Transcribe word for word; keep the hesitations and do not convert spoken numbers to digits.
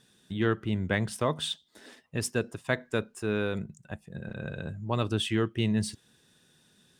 European bank stocks is that the fact that um, I th- uh, one of those European institutions